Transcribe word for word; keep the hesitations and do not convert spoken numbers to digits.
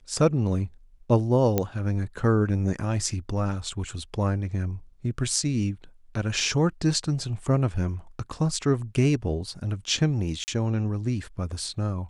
Suddenly, a lull having occurred in the icy blast which was blinding him, he perceived, at a short distance in front of him, a cluster of gables and of chimneys shown in relief by the snow.